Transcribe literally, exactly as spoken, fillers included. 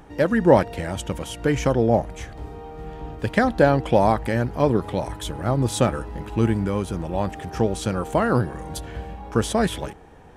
every broadcast of a space shuttle launch. The countdown clock and other clocks around the center, including those in the Launch Control Center firing rooms, precisely